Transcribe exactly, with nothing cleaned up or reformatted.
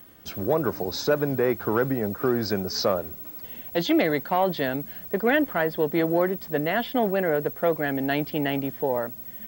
This wonderful seven-day Caribbean cruise in the sun. As you may recall, Jim, the grand prize will be awarded to the national winner of the program in nineteen ninety-four.